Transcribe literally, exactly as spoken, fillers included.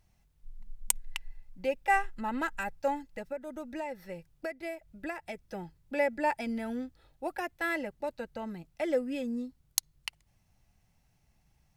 Ɖeka mama atɔ̃ teƒeɖoɖo blaeve kpeɖe blaetɔ̃ kple blaene ŋu. Wo katã le kpɔtɔtɔ me. Ele wuienyi.